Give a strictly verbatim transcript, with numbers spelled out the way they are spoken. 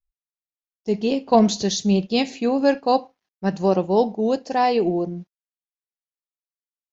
De gearkomste smiet gjin fjurwurk op, mar it duorre wol goed trije oeren.